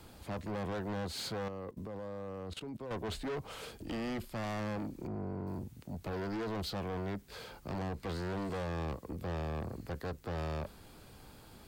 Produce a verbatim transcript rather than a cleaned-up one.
fa les regnes de l'assumpte, de la qüestió, i fa un parell de dies on s'ha reunit amb el president d'aquest